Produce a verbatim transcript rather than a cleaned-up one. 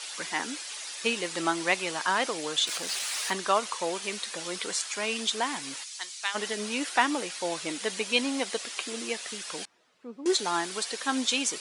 Abraham. He lived among regular idol worshippers, and God called him to go into a strange land and founded a new family for him, the beginning of the peculiar people through whose line was to come Jesus.